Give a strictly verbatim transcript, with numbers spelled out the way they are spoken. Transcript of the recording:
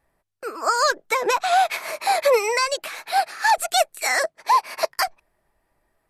もうダメ。何か弾けちゃう。